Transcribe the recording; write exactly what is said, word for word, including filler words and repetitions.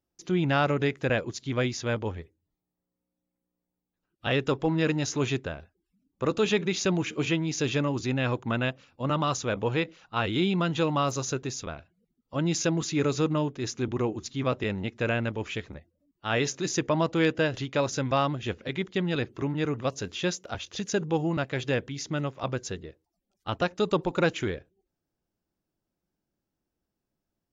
Existují národy, které uctívají své bohy. A je to poměrně složité. Protože když se muž ožení se ženou z jiného kmene, ona má své bohy a její manžel má zase ty své. Oni se musí rozhodnout, jestli budou uctívat jen některé nebo všechny. A jestli si pamatujete, říkal jsem vám, že v Egyptě měli v průměru dvacet šest až třicet bohů na každé písmeno v abecedě. A tak toto pokračuje.